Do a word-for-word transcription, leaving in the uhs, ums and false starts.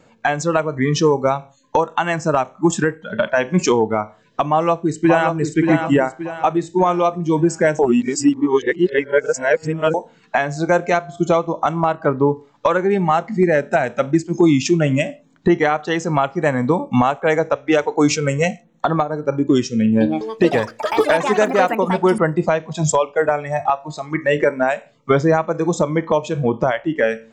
Answer आपका green show होगा और अनआंसर आपका कुछ रेड टाइप में शो होगा। अब मान लो आपको इस पे जाना, आपने इस पे क्लिक किया, अब इसको मान लो आपने जो भी इसका आंसर करके आप इसको चाहो तो अनमार्क कर दो, और अगर ये मार्क भी रहता है तब भी इसमें कोई इशू नहीं है, ठीक है। आप चाहिए इसे मार्क ही रहने दो, मार्क रहेगा तब भी आपका कोई इशू नहीं है, अनमार्क रहेगा तब भी कोई इशू नहीं है, ठीक है। तो ऐसे करके आपको अपने पूरे पच्चीस क्वेश्चन सॉल्व कर डालने हैं, आपको सबमिट नहीं करना है। वैसे यहाँ पर देखो सबमिट का ऑप्शन होता है, ठीक है।